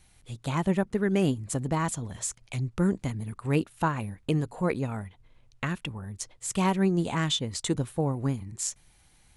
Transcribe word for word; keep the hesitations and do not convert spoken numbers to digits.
They gathered up the remains of the basilisk and burnt them in a great fire in the courtyard, afterwards scattering the ashes to the four winds.